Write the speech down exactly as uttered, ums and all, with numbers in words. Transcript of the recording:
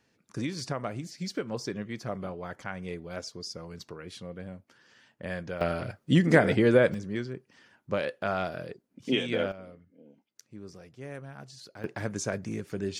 Because he was just talking about, he's, he spent most of the interview talking about why Kanye West was so inspirational to him. And uh, you can kind of hear that in his music. But uh, he yeah, uh, he was like, yeah, man, I just, I, I have this idea for this